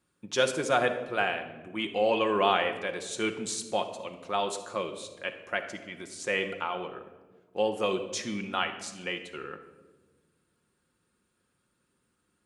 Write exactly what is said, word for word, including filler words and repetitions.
Just as I had planned, we all arrived at a certain spot on Klaus Coast at practically the same hour, although two nights later.